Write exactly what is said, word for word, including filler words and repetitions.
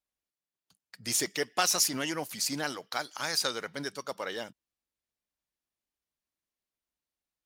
Dice: "¿Qué pasa si no hay una oficina local?". Ah, esa de repente toca para allá.